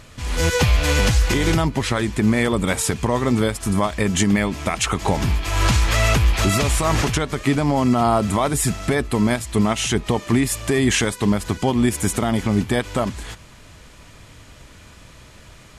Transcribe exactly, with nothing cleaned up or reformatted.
Ili nam pošaljite mail adrese program dvesta dva at gmail dot com. Za sam početak idemo na dvadeset peto mesto naše top liste i šesto mesto pod liste stranih noviteta.